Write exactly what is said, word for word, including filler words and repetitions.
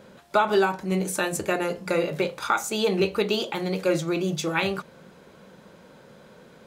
bubble up, and then it starts to gonna go a bit pussy and liquidy, and then it goes really drying.